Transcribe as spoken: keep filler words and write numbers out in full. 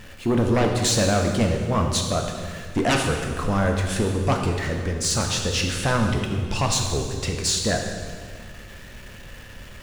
He would have liked to set out again at once, but the effort required to fill the bucket had been such that she found it impossible to take a step.